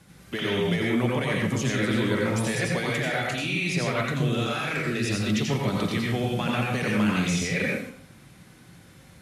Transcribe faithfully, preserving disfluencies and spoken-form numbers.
Pero ve uno, por ejemplo, funcionarios del gobierno, ustedes se pueden quedar aquí, se van a acomodar, les han dicho por cuánto tiempo van a permanecer.